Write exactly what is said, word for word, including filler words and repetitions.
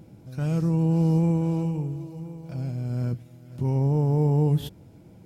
karo